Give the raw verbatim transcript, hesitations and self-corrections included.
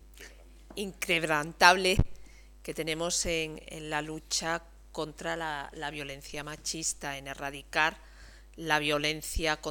inquebrantable que tenemos en, en la lucha contra la, la violencia machista, en erradicar la violencia